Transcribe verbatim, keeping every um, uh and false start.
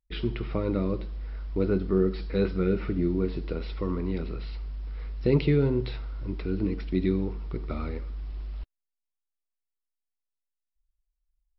to find out whether it works as well for you as it does for many others. Thank you, and until the next video, goodbye.